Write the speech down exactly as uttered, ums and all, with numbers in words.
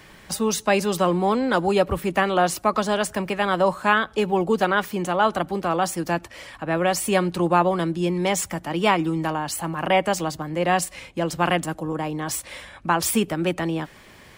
Diversos països del món, avui aprofitant les poques hores que em queden a Doha, he volgut anar fins a l'altra punta de la ciutat a veure si em trobava un ambient més qatarià, lluny de les samarretes, les banderes i els barrets de coloraines. Balsi també tenia